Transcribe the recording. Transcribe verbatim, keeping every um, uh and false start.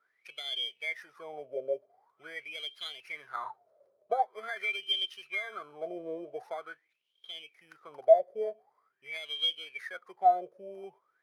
That's about it. That's its only gimmick. We're the electronics anyhow. But it has other gimmicks as well, and let me remove the Cyber Planet key from the back here. You have a regular Decepticon key,